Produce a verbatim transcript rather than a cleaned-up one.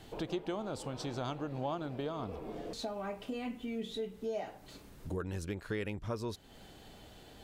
To keep doing this when she's one hundred and one and beyond. So I can't use it yet. Gordon has been creating puzzles